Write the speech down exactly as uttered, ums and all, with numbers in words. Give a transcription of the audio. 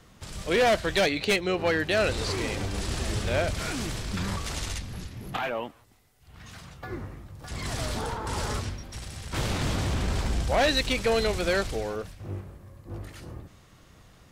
Oh yeah, I forgot, you can't move while you're down in this game. Do that. I don't. Why does it keep going over there for?